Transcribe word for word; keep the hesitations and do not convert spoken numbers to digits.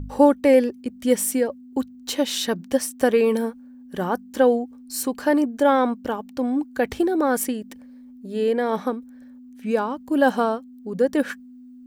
Hotel इत्यस्य उच्चशब्दस्तरेण रात्रौ सुखनिद्रां प्राप्तुं कठिनम् आसीत्, येन अहं व्याकुलः उदतिष्ठम्।